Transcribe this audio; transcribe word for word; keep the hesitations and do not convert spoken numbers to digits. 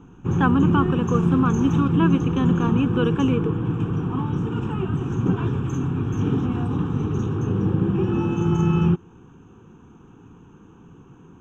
తమలపాకుల కోసం అన్ని చోట్ల వెతికాను కానీ దొరకలేదు.